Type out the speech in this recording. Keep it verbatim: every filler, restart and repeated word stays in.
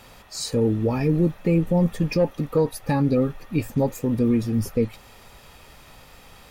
So why would they want to drop the gold standard if not for the reasons stated?